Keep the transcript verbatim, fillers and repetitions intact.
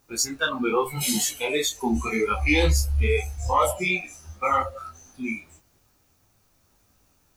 presenta numerosos musicales con coreografías de Busby Berkeley.